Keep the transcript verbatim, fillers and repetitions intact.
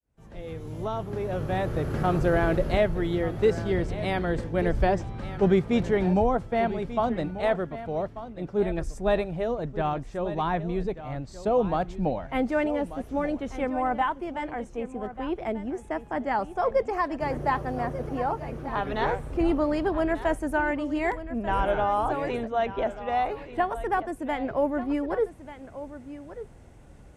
A lovely event that comes around every year. This year's Amherst Winterfest will be featuring more family fun than ever before, including a sledding hill, a dog show, live music, and so much more. And joining us this morning to share more about the event are Stacey LaQueve and Yusef Fadel. So good to have you guys back on Mass Appeal. Thanks for having us. Can you believe it? Winterfest is already here? Not at all. So it seems like yesterday. Tell us about this event, an overview. What is this event, an overview? What is